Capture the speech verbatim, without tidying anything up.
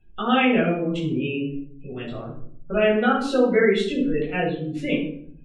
"I know what you mean," he went on, "but I am not so very stupid as you think.